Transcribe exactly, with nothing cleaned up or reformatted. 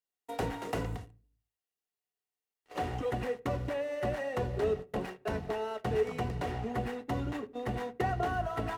চোখে চোখে প্রথম দেখাতেই দুরু দুরু হুমুকে মারো না।